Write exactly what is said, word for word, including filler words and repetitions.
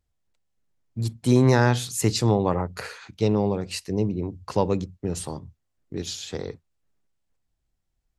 Gittiğin yer seçim olarak, genel olarak işte ne bileyim, klaba gitmiyorsan bir şey.